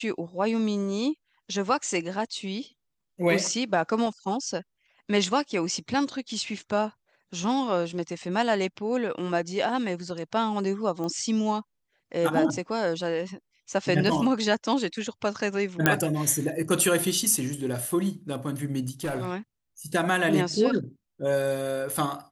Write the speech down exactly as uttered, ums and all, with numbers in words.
suis au Royaume-Uni, je vois que c'est gratuit Ouais. aussi, bah, comme en France, mais je vois qu'il y a aussi plein de trucs qui suivent pas. Genre, euh, je m'étais fait mal à l'épaule, on m'a dit, ah, mais vous aurez pas un rendez-vous avant six mois. Et bah, tu Ah, sais quoi, euh, j'avais- ça fait mais neuf mois attends, que j'attends, j'ai toujours pas de rendez-vous. mais attends, non, c'est la- quand tu réfléchis, c'est juste de la folie d'un point de vue médical. Ouais, Si tu as mal à bien sûr. l'épaule, euh, enfin,